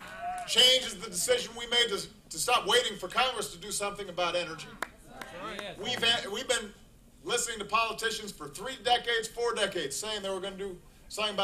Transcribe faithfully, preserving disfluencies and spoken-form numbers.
Change is the decision we made to, to stop waiting for Congress to do something about energy. We've, had, we've been listening to politicians for three decades, four decades, saying they were going to do something about